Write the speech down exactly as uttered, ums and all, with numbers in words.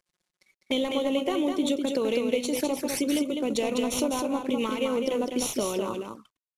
Nella modalità multigiocatore invece sarà possibile equipaggiare una sola arma primaria oltre alla pistola.